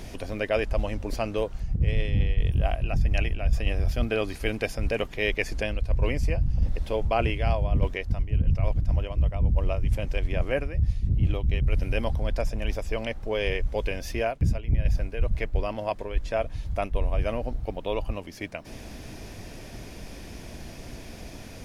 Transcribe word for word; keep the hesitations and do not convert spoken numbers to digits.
La Diputación de Cádiz estamos impulsando eh, la, la, señal, la señalización de los diferentes senderos que, que existen en nuestra provincia. Esto va ligado a lo que es también el trabajo que estamos llevando a cabo con las diferentes vías verdes, y lo que pretendemos con esta señalización es pues potenciar esa línea de senderos que podamos aprovechar tanto los gaditanos como todos los que nos visitan.